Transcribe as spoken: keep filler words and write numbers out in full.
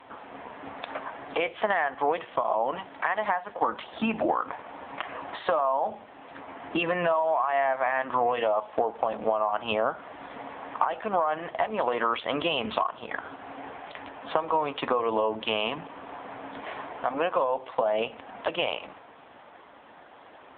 It's an Android phone, and it has a QWERTY keyboard. So, even though I have Android uh, four point one on here, I can run emulators and games on here. So I'm going to go to Load Game. I'm going to go play a game.